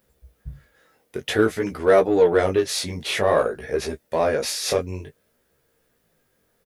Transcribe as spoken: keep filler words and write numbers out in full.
The turf and gravel around it seemed charred as if by a sudden